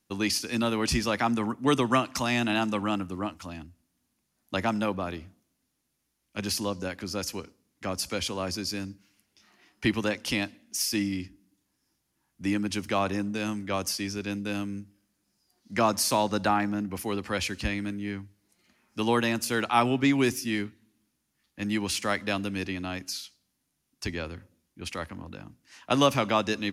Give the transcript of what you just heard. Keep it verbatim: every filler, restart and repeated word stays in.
The least, in other words, he's like, I'm the we're the runt clan, and I'm the runt of the runt clan. Like, I'm nobody. I just love that because that's what God specializes in. People that can't see the image of God in them, God sees it in them. God saw the diamond before the pressure came in you. The Lord answered, I will be with you, and you will strike down the Midianites together. You'll strike them all down. I love how God didn't even